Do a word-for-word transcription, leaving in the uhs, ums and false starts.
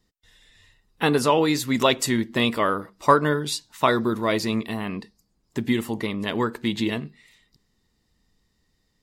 And as always, we'd like to thank our partners, Firebird Rising and the Beautiful Game Network, B G N.